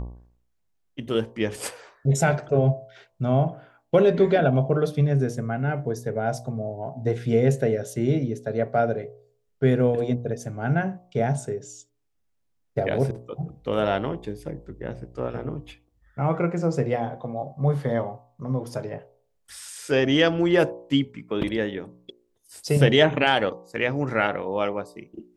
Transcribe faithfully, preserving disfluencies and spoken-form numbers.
Y tú despiertas. Exacto, ¿no? Ponle tú que a lo mejor los fines de semana pues te vas como de fiesta y así y estaría padre, pero ¿y entre semana qué haces? Te ¿Qué aburres, haces to- ¿no? toda la noche? Exacto, ¿qué haces toda la noche? No, creo que eso sería como muy feo, no me gustaría. Sería muy atípico, diría yo. Sí, Serías raro, serías un raro o algo así.